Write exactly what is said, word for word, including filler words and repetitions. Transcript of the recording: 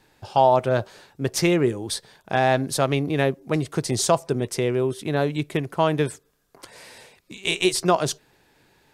harder materials. Um, so, I mean, you know, when you're cutting softer materials, you know, you can kind of, it's not as